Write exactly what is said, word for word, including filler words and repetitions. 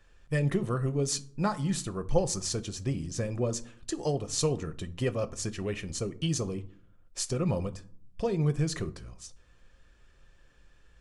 Vancouver, who was not used to repulses such as these and was too old a soldier to give up a situation so easily, stood a moment, playing with his coattails.